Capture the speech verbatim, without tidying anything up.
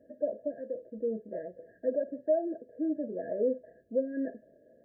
I've got quite a bit to do today. I've got to film two videos, one